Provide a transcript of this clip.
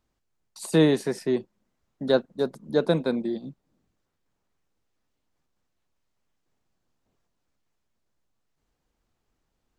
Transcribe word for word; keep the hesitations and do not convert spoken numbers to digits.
Sí, sí, sí. Ya, ya, ya te entendí.